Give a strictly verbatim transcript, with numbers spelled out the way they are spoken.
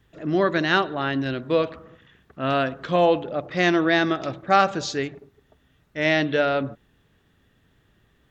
more of an outline than a book, uh, called A Panorama of Prophecy. And uh,